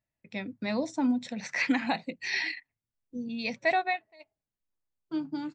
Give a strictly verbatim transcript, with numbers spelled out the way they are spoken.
que me gustan mucho los carnavales y espero verte. Ujú.